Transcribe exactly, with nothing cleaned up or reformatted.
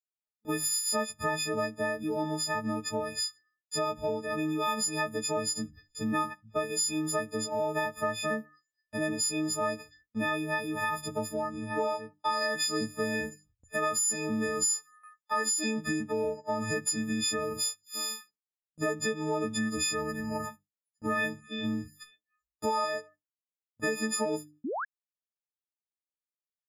You almost have no choice. To uphold any honesty of the choice to not, but it seems like there's all that pressure. And it seems like, now you have, you have to perform. Well, I actually think that I've seen this. I've seen people on hit T V shows that didn't want to do the show anymore. Right? But they control